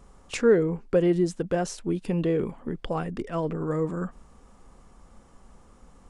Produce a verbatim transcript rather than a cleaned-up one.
"True, but it is the best we can do," replied the elder Rover.